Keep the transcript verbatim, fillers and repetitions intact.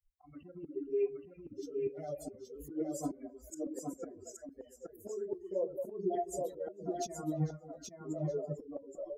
Before we go, before we